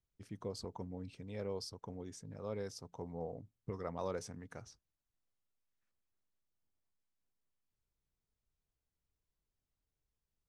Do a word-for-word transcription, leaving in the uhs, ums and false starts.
científicos o como ingenieros o como diseñadores o como programadores en mi caso.